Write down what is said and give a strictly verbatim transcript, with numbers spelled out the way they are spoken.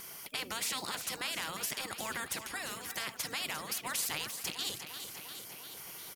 a bushel of tomatoes in order to prove that tomatoes were safe to eat.